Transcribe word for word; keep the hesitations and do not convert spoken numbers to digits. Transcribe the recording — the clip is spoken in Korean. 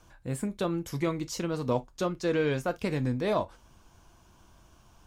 네, 승점 두 경기 치르면서 넉 점째를 쌓게 됐는데요.